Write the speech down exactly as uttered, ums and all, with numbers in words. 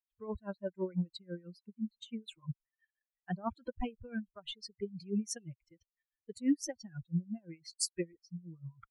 She brought out her drawing materials for him to choose from, and after the paper and brushes had been duly selected, the two set out in the merriest spirits in the world.